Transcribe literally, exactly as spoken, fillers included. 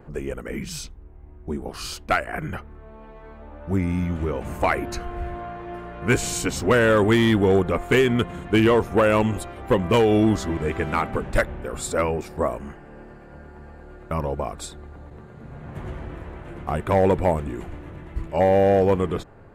the enemies. We will stand. We will fight. This is where we will defend the Earth realms from those who they cannot protect themselves from. Autobots, I call upon you, all under the